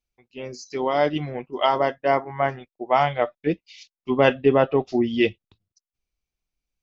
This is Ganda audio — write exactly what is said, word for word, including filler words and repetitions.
Omugenzi tewaali muntu abadde abumanyi kubanga ffe tubadde bato ku ye.